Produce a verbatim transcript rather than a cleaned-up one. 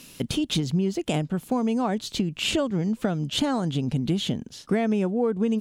It teaches music and performing arts to children from challenging conditions. Grammy Award-winning